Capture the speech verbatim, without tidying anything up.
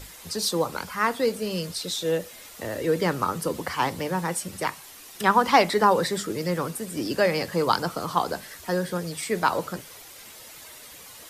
支持我嘛，他最近其实呃有点忙，走不开，没办法请假。然后他也知道我是属于那种自己一个人也可以玩得很好的，他就说你去吧，我可